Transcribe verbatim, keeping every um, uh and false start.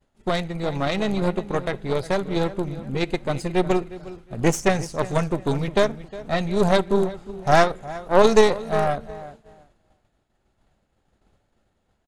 point in your mind, and you have to protect yourself. You have to make a considerable distance of one to two meter, and you have to have all the uh,